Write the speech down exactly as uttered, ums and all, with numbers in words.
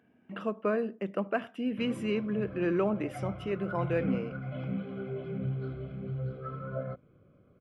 La nécropole est en partie visible le long des sentiers de randonnée.